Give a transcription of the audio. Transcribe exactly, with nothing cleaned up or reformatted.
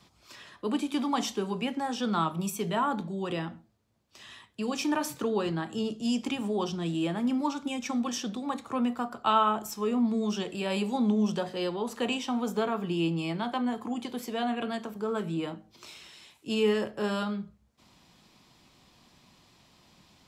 Вы будете думать, что его бедная жена вне себя от горя, и очень расстроена, и, и тревожна ей. Она не может ни о чем больше думать, кроме как о своем муже, и о его нуждах, и о его скорейшем выздоровлении. Она там крутит у себя, наверное, это в голове. И... Э,